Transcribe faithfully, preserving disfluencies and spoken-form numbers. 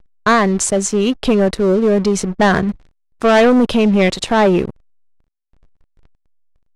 "And," says he, "King O'Toole, you're a decent man, for I only came here to try you."